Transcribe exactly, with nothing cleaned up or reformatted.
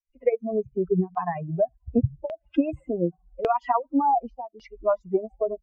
três municípios na Paraíba e pouquíssimos. Eu acho que a última estatística que nós tivemos foram